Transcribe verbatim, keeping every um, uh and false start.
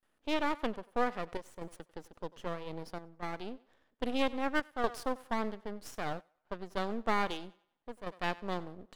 He had often before had this sense of physical joy in his own body, but he had never felt so fond of himself, of his own body, as at that moment.